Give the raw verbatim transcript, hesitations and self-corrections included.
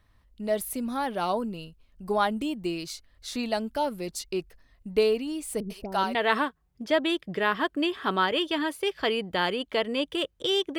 ਨਰਸਿਮਹਾ ਰਾਓ ਨੇ ਗੁਆਂਢੀ ਦੇਸ਼ श्रीलंका ਵਿੱਚ ਇੱਕ डेयरी सहकारी। तब एक ग्राहक ने हमारे यहाँ से खरीदारी करने के एक दिन